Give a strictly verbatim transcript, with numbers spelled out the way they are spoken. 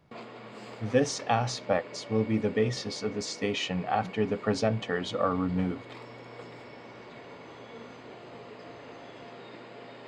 This aspects will be the basis of the station after the presenters are removed.